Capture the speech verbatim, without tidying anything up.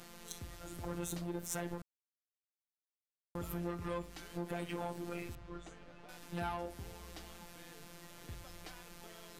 For the speed of cyber, for your growth, will guide you all the way. Now.